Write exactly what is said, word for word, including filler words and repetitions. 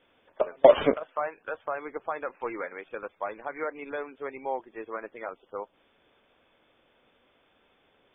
That's fine. That's fine. We can find out for you anyway, so that's fine. Have you had any loans or any mortgages or anything else at all?